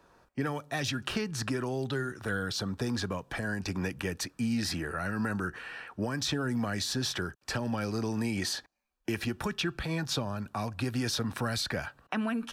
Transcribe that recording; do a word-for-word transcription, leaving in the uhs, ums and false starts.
You know, as your kids get older, there are some things about parenting that gets easier. I remember once hearing my sister tell my little niece, if you put your pants on, I'll give you some Fresca. And when